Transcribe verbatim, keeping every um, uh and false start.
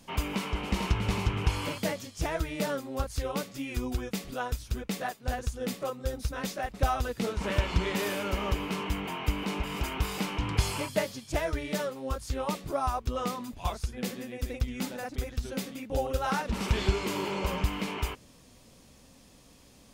Vegetarian, what's your deal with plants? Rip that lettuce limb from limb, smash that garlic, cause and hill. Hey vegetarian, what's your problem? Parsley did anything to you that made it serve to be boiled alive and still.